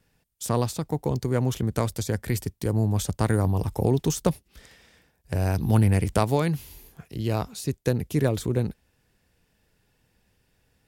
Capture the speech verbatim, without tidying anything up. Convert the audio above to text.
salassa kokoontuvia muslimitaustaisia kristittyjä muun muassa tarjoamalla koulutusta monin eri tavoin. Ja sitten kirjallisuuden